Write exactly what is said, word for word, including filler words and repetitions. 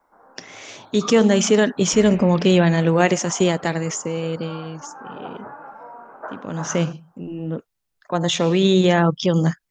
¿Y qué onda? ¿Hicieron, hicieron como que iban a lugares así, atardeceres, eh, tipo, no sé, no- cuando llovía o qué onda?